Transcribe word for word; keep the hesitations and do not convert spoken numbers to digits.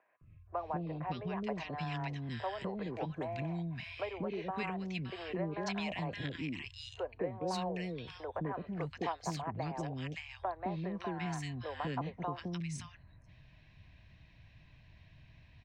บางวันถึงขั้นไม่อยากไปทำงานเพราะว่าหนูเป็นห่วงแม่ไม่รู้ว่าที่บ้านจะมีเรื่องอะไรอีกส่วนเรื่องเล่าหนูก็ทำสุดความสามารถแล้วตอนแม่ซื้อมาหนูมักเอาไปซ่อน